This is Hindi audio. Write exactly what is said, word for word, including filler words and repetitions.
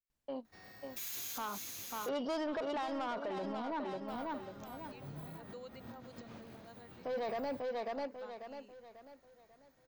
हाँ एक दो दिन का प्लान वहाँ कर लेंगे है ना, है ना, दो दिन का वो जंगल वाला सही रहेगा। मैं सही रहेगा मैं सही रहेगा मैं सही रहेगा मैं